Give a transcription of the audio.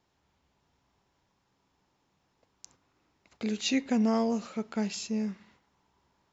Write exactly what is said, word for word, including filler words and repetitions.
включи канал хакасия